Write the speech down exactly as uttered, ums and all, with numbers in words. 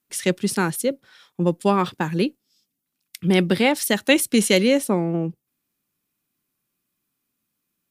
qui seraient plus sensibles. On va pouvoir en reparler. Mais bref, certains spécialistes ont